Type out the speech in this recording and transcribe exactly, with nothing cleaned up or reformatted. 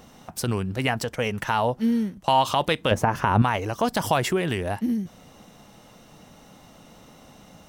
สนับสนุนพยายามจะเทรนเขาพอเขาไปเปิดสาขาใหม่แล้วก็จะคอยช่วยเหลือ